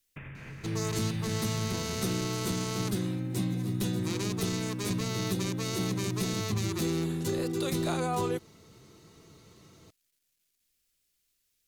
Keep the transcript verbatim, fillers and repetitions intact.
Estoy cagado de...